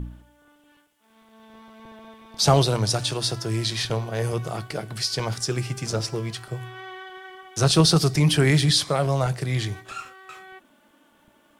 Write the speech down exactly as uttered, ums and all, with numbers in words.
Samozrejme, začalo sa to Ježišom a jeho, ak, ak by ste ma chceli chytiť za slovíčko. Začalo sa to tým, čo Ježiš spravil na kríži.